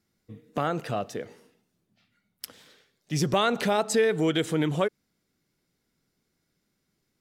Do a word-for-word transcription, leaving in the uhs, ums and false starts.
Bahnkarte. Diese Bahnkarte wurde von dem Häuptling